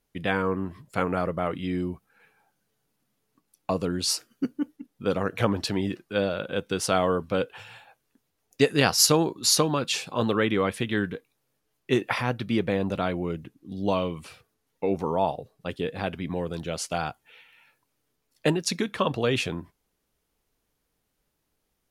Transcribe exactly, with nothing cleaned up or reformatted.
you down, found out about you, others that aren't coming to me uh, at this hour. But yeah, so, so much on the radio. I figured it had to be a band that I would love overall. Like it had to be more than just that. And it's a good compilation.